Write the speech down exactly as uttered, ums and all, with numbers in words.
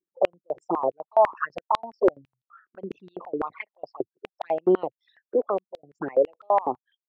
คนตรวจสอบ แล้วก็อาจจะต้องส่งบัญชีของวัดให้ตรวจสอบทุกไตรมาส เพื่อความโปร่งใส แล้วก็